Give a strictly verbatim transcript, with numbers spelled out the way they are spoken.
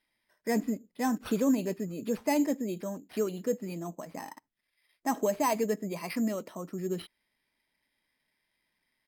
让自让其中的一个自己，就三个自己中只有一个自己能活下来，但活下来这个自己还是没有逃出这个